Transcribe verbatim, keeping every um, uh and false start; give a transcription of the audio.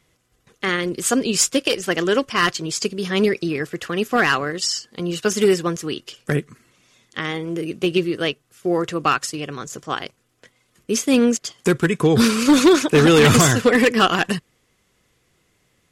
And it's something you stick it, it's like a little patch, and you stick it behind your ear for twenty-four hours, and you're supposed to do this once a week. Right. And they give you like four to a box, so you get a month's supply. These things... They're pretty cool. They really are. I swear to God.